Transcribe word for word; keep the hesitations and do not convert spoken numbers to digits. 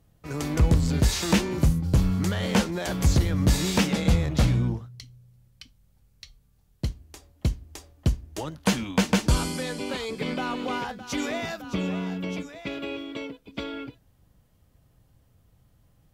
Who knows the truth? Man, that's him, me and you. One, two. I've been thinking about what you have.